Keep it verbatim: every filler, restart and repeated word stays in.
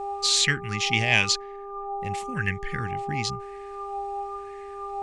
Certainly she has, and for an imperative reason.